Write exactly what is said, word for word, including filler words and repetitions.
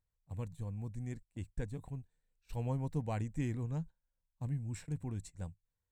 আমার জন্মদিনের কেকটা যখন সময়মতো বাড়িতে এলো না, আমি মুষড়ে পড়েছিলাম।